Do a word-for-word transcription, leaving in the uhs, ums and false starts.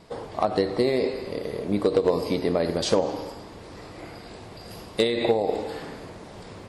当てて御言葉を聞いてまいりましょう。栄光